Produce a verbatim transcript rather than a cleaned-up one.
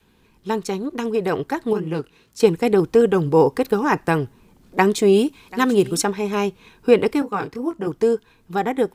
Lang Chánh đang huy động các nguồn lực triển khai đầu tư đồng bộ kết cấu hạ tầng. Đáng chú ý, năm hai nghìn không trăm hai mươi hai, huyện đã kêu gọi thu hút đầu tư và đã được